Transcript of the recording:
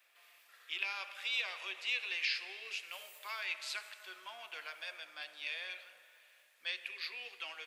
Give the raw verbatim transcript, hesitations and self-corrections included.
Il a appris à redire les choses non pas exactement de la même manière, mais toujours dans le